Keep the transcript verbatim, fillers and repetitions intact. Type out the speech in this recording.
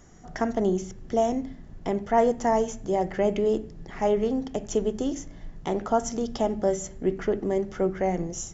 companies plan and prioritise their graduate hiring activities and costly campus recruitment programmes.